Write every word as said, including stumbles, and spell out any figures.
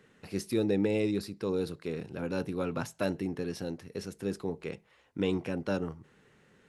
gestión de medios y todo eso, que la verdad igual bastante interesante. Esas tres como que me encantaron.